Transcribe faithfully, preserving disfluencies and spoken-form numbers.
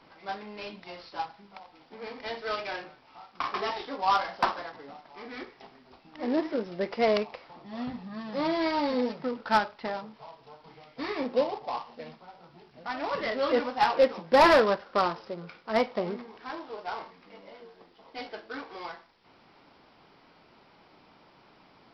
lemonade juice stuff. Mm-hmm. And it's really good. With extra water, so it's better for you. Mm-hmm. And this is the cake. Mm-hmm. Mmm. Fruit cocktail. Mmm, good with frosting. I know it is. It's really good without. It's it. better with frosting, I think. Mm, kind of without. It is. Tastes the fruit more.